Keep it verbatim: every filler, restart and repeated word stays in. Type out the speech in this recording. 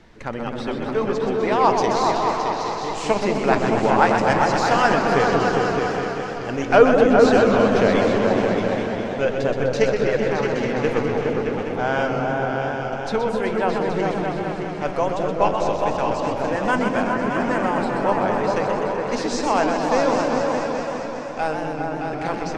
Coming up soon, the film is called The Artist. It's shot in black and white, and it's a silent film. And the audience are changed, but uh, particularly apparently in Liverpool, um, two or three dozen people have gone to the box office asking for their money back. And when they're asked why, they say, "This is a silent film." And the company said,